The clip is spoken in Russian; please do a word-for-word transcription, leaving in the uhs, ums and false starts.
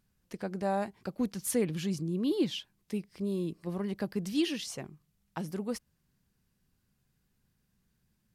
Ты когда какую-то цель в жизни имеешь, ты к ней вроде как и движешься, а с другой стороны